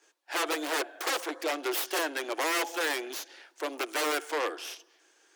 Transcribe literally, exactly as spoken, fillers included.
having had perfect understanding of all things from the very first.